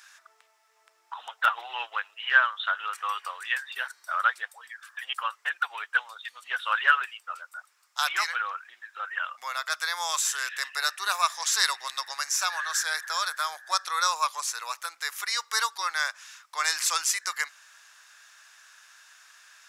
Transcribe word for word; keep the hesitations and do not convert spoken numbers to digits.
¿Cómo estás, Hugo? Buen día, un saludo a toda tu audiencia. La verdad que muy feliz y contento porque estamos haciendo un día soleado y lindo la tarde. Ah, Frío, tiene... pero lindo y soleado. Bueno, acá tenemos eh, temperaturas bajo cero. Cuando comenzamos, no sé, a esta hora estábamos cuatro grados bajo cero. Bastante frío, pero con, eh, con el solcito que...